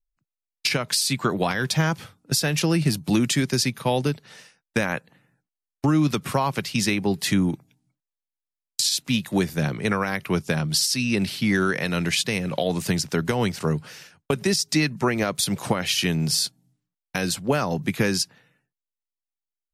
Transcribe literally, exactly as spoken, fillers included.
Chuck's secret wiretap, essentially, his Bluetooth, as he called it, that through the Prophet, he's able to speak with them, interact with them, see and hear and understand all the things that they're going through. But this did bring up some questions as well, because